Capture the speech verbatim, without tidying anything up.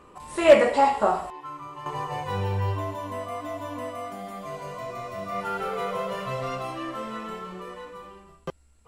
Fear the pepper.